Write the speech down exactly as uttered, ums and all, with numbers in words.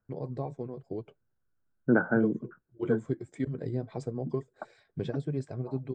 نقط ضعفه ونقط قوته. ده ولو حقيقي. ولو في في يوم من الأيام حصل موقف مش عايزه يستعملها ضده،